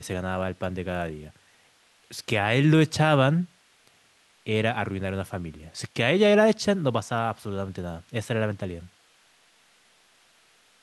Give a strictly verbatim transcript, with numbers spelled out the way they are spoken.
se ganaba el pan de cada día. Es que a él lo echaban, era arruinar una familia. Si es que a ella la echan, no pasaba absolutamente nada. Esa era la mentalidad.